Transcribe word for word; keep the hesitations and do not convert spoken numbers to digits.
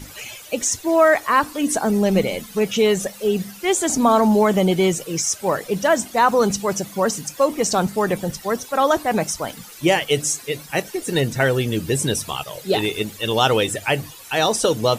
Explore Athletes Unlimited, which is a business model more than it is a sport. It does dabble in sports, of course. It's focused on four different sports, but I'll let them explain. Yeah, it's. It, I think it's an entirely new business model. Yeah. In, in, in a lot of ways. I I also love